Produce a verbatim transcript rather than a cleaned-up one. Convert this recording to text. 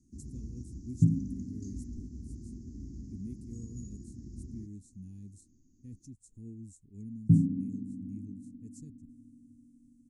fellows wish them for various purposes. To make arrowheads, spears, knives, hatchets, hoes, ornaments, nails, needles, et cetera.